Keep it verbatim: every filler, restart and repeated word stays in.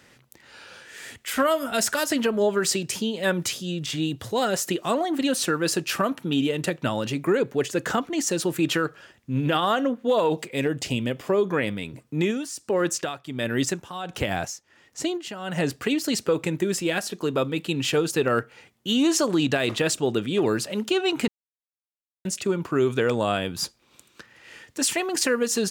Trump, uh, Scott Saint John will oversee T M T G Plus, the online video service of Trump Media and Technology Group, which the company says will feature non-woke entertainment programming, news, sports, documentaries, and podcasts. Saint John has previously spoken enthusiastically about making shows that are easily digestible to viewers and giving to improve their lives. The streaming service is